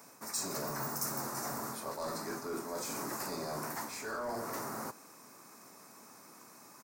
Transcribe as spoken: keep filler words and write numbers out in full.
So, so I'd like to get through as much as we can. Cheryl.